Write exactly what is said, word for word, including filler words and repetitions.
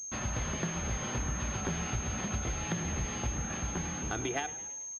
On behalf